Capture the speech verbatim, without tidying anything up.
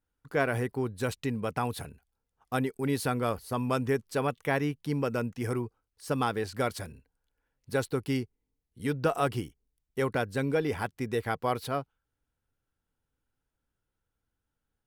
का रहेको जस्टिन बताउँछन् अनि उनीसँग सम्बन्धित चमत्कारी किंवदन्तीहरू समावेश गर्छन्, जस्तो कि युद्धअघि एउटा जङ्गली हात्ती देखा पर्छ।